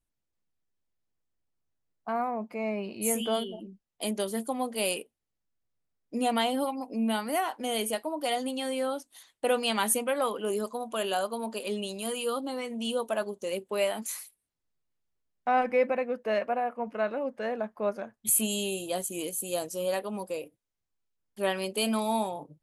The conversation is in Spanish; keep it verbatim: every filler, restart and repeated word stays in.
Ah, ok. Y entonces, Sí, entonces como que mi mamá dijo como, mi mamá me, da- me decía como que era el niño Dios, pero mi mamá siempre lo, lo dijo como por el lado como que el niño Dios me bendijo para que ustedes puedan. ah, ok, para que ustedes, para comprarles a ustedes las cosas. Sí, así decía. Entonces era como que realmente no.